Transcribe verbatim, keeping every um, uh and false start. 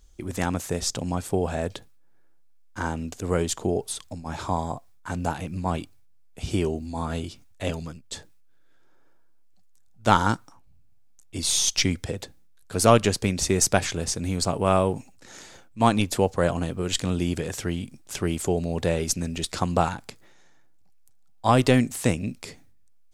with the amethyst on my forehead and the rose quartz on my heart, and that it might heal my ailment. That is stupid, because I'd just been to see a specialist and he was like, well, might need to operate on it, but we're just going to leave it three, three, four more days and then just come back. I don't think